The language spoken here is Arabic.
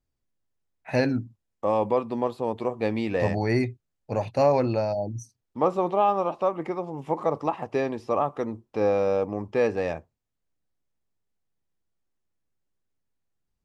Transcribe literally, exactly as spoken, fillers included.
حلو. اه برضو مرسى مطروح جميلة طب يعني. وايه، رحتها ولا لسه؟ مرسى مطروح انا رحتها قبل كده، فبفكر اطلعها تاني الصراحة، كانت آه، ممتازة يعني.